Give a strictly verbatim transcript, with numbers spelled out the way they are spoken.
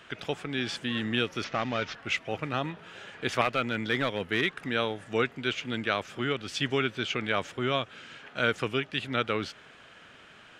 getroffen ist, wie wir das damals besprochen haben. Es war dann ein längerer Weg. Wir wollten das schon ein Jahr früher, oder sie wollte das schon ein Jahr früher äh, verwirklichen, hat aus